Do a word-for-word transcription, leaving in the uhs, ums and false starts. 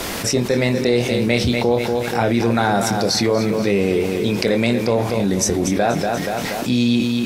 Recientemente en México ha habido una situación de incremento en la inseguridad y